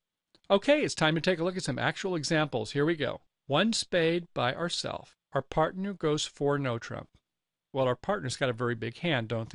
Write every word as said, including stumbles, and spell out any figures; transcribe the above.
Okay, it's time to take a look at some actual examples. Here we go. One spade by ourselves. Our partner goes for no trump. Well, our partner's got a very big hand, don't they?